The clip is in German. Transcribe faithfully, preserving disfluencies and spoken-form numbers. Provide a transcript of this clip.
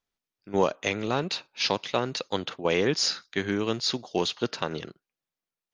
Nur England, Schottland und Wales gehören zu Großbritannien.